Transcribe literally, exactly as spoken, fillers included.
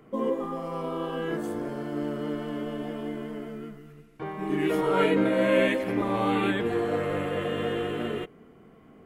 If I make my